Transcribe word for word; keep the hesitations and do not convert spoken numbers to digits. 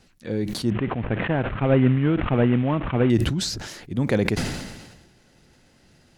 euh, qui était consacrée à travailler mieux, travailler moins, travailler tous. Et donc à la question